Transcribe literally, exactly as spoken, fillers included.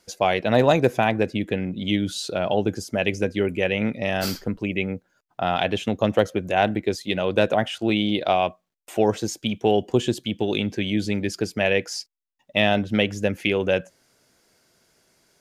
fight. And I like the fact that you can use uh, all the cosmetics that you're getting and completing uh, additional contracts with that, because, you know, that actually uh, forces people, pushes people into using these cosmetics and makes them feel that